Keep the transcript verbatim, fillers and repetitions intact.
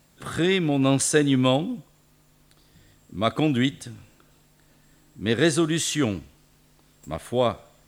Après mon enseignement, ma conduite, mes résolutions, ma foi